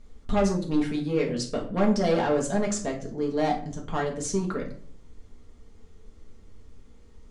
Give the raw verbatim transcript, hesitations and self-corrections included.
puzzled me for years, but one day I was unexpectedly let into part of the secret.